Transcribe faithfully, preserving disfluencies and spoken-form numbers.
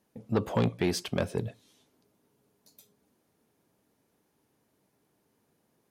The point-based method.